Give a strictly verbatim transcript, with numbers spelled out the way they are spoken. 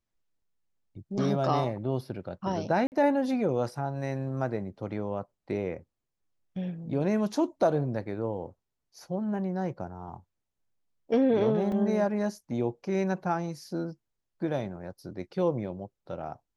理系はね、どうするかっていうと、はい、大体の授業はさんねんまでに取り終わって、うん、よねんもちょっとあるんだけど、そんなにないかな。うんうんうん、よねんでやるやつって余計な単位数ぐらいのやつで、興味を持ったら